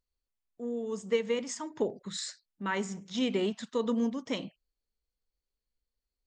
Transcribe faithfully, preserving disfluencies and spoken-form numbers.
os deveres são poucos, mas direito todo mundo tem.